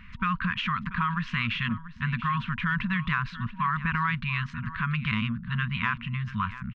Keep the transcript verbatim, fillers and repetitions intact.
Spell cut short the conversation, and the girls returned to their desks with far better ideas of the coming game than of the afternoon's lesson.